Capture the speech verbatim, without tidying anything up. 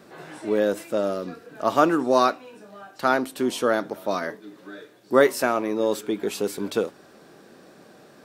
with um, a one hundred watt times two Shure amplifier. Great sounding little speaker system too.